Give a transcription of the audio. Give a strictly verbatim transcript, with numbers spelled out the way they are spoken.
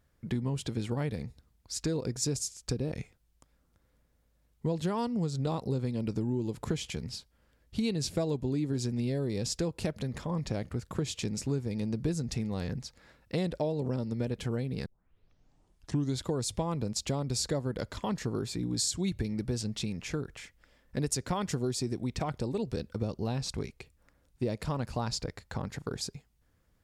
do most of his writing, still exists today. While John was not living under the rule of Christians, he and his fellow believers in the area still kept in contact with Christians living in the Byzantine lands and all around the Mediterranean. Through this correspondence, John discovered a controversy was sweeping the Byzantine Church, and it's a controversy that we talked a little bit about last week, the iconoclastic controversy.